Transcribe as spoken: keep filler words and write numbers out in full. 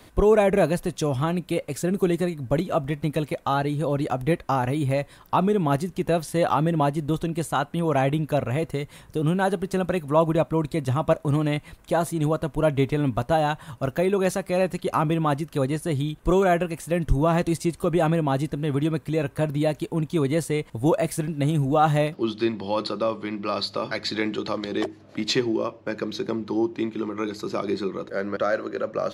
Pro rider Agastya Chauhan के accident को लेकर एक बड़ी अपडेट निकल के आ रही है और ये अपडेट आ रही है आमिर माजिद की तरफ से। आमिर माजिद दोस्तों इनके साथ में वो राइडिंग कर रहे थे, तो उन्होंने आज अपने चैनल पर एक व्लॉग वीडियो अपलोड किया जहां पर उन्होंने क्या सीन हुआ था पूरा डिटेल में बताया। और कई लोग ऐसा कह रहे थे कि आमिर माजिद की वजह से ही प्रो राइडर का एक्सीडेंट हुआ है, तो इस चीज को भी आमिर माजिद अपने वीडियो में क्लियर कर दिया कि उनकी वजह से वो एक्सीडेंट नहीं हुआ है। उस दिन बहुत ज्यादा विंड ब्लास्ट था, एक्सीडेंट जो था मेरे पीछे हुआ, मैं कम से कम दो तीन किलोमीटर रास्ते से आगे चल रहा था एंड टायर वगैरह ब्लास्ट